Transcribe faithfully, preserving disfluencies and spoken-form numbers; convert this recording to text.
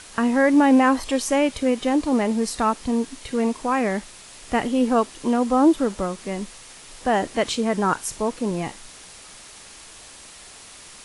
I heard my master say to a gentleman who stopped in to inquire that he hoped no bones were broken, but that she had not spoken yet.